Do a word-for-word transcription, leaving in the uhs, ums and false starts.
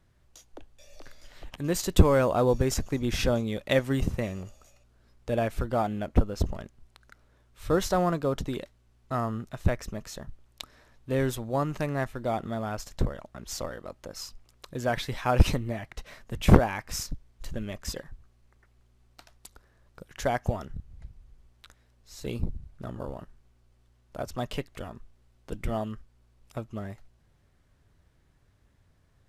In this tutorial, I will basically be showing you everything that I've forgotten up to this point. First, I want to go to the um, effects mixer. There's one thing I forgot in my last tutorial. I'm sorry about this. Is actually how to connect the tracks to the mixer. Go to track one. See, number one. That's my kick drum, the drum of my